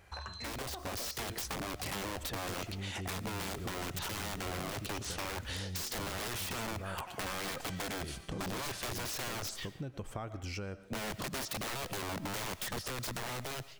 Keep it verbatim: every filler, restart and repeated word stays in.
Those mistakes that we tend to make every more time we're looking for stimulation or a bit of relief, as it says. Istotne to fakt, że two-thirds of the library